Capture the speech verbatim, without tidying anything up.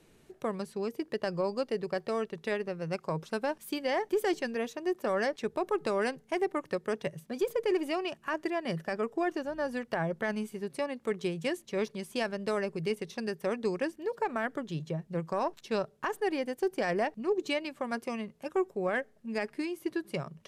por mësuesit, pedagogët, edukatorët të çerdheve dhe kopshtave, si dhe disa qendra shëndetësore që po përdoren edhe për këtë proces. Megjithëse televizioni Adrianet ka kërkuar të dhëna zyrtare pranë institucionit përgjegjës, që është njësia vendore e kujdesit shëndetësor Durrës, nuk ka marrë përgjigje, ndërkohë që as në rrjetet sociale nuk gjen informacionin e kërkuar nga ky institucion.